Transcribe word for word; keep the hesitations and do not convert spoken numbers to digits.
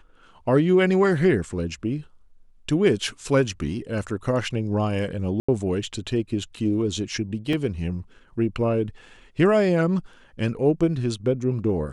"Are you anywhere here, Fledgeby?" To which Fledgeby, after cautioning Riah in a low voice to take his cue as it should be given him, replied, "Here I am," and opened his bedroom door.